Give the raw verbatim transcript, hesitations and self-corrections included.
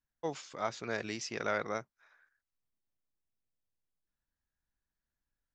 Uf, hace una delicia, la verdad.